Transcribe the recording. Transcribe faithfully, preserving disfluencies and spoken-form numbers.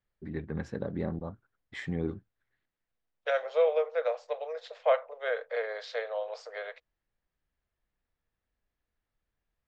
Bilirdi mesela bir yandan düşünüyorum. Yani güzel olabilir. Aslında bunun için farklı bir e, şeyin olması gerekiyor.